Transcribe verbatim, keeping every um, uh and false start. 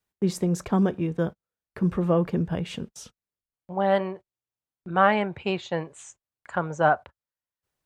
these things come at you that can provoke impatience? When my impatience comes up,